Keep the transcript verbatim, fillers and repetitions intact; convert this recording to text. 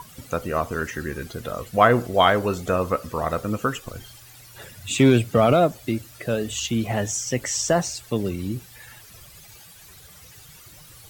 that the author attributed to Dove? Why why was Dove brought up in the first place? She was brought up because she has successfully